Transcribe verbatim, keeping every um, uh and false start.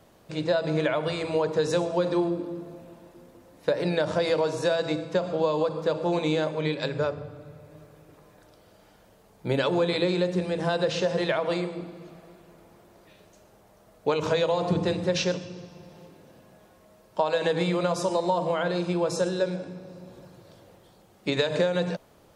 كتابه العظيم: وتزودوا فإن خير الزاد التقوى واتقون يا أولي الألباب. من أول ليلة من هذا الشهر العظيم والخيرات تنتشر. قال نبينا صلى الله عليه وسلم: إذا كانت